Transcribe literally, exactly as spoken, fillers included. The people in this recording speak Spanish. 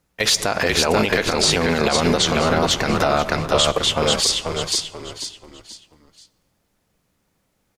Esta es la única canción en la banda sonora cantada por dos personas.